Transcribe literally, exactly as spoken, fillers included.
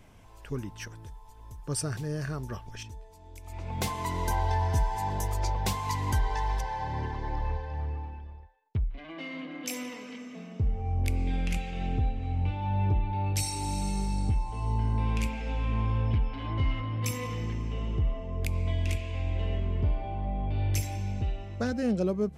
تولید شد. با صحنه همراه باشید. بعد انقلاب